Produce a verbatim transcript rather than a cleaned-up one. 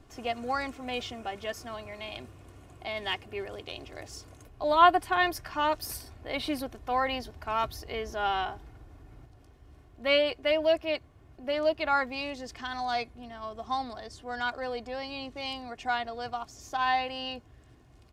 to get more information by just knowing your name, and that could be really dangerous. A lot of the times cops, the issues with authorities, with cops, is uh, they, they look at They look at our views as kind of like, you know, the homeless. We're not really doing anything. We're trying to live off society.